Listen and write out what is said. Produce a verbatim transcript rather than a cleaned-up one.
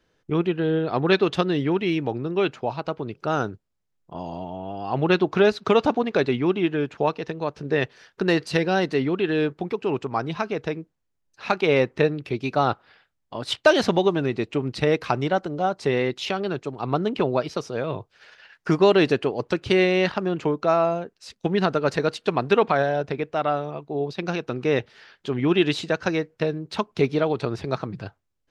요리를 아무래도 저는 요리 먹는 걸 좋아하다 보니까 어 아무래도 그래서 그렇다 보니까 이제 요리를 좋아하게 된 것 같은데 근데 제가 이제 요리를 본격적으로 좀 많이 하게 된 하게 된 계기가 어 식당에서 먹으면 이제 좀 제 간이라든가 제 취향에는 좀 안 맞는 경우가 있었어요. 그거를 이제 좀 어떻게 하면 좋을까 고민하다가 제가 직접 만들어 봐야 되겠다라고 생각했던 게 좀 요리를 시작하게 된 첫 계기라고 저는 생각합니다.